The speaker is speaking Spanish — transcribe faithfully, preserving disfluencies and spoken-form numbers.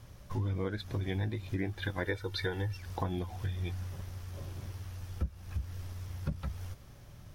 Los jugadores podrán elegir entre varias opciones cuando jueguen.